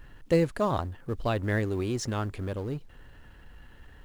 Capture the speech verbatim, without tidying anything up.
"They have gone," replied Mary Louise non-committally.